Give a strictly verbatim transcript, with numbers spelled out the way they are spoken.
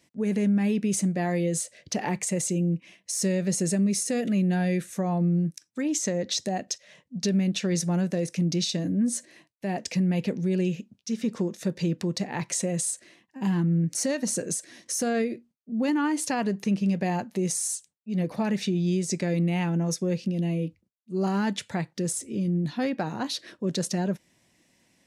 where there may be some barriers to accessing services. And we certainly know from research that dementia is one of those conditions that can make it really difficult for people to access um, services. So when I started thinking about this, you know, quite a few years ago now, and I was working in a large practice in Hobart, or just out of